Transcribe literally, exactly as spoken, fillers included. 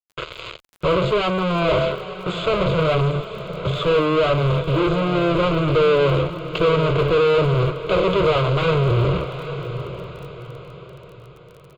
私はあのそもそもそういうあのディズニーランド系のところに行ったことがないので